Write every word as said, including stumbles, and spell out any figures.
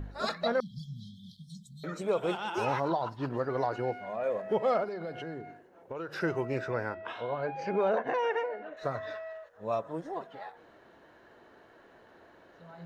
你几秒分？我说辣子鸡里边这个辣椒，哎呦，我勒个去！老弟吃一口给你十块钱。我刚才吃过了。三十。我不要钱。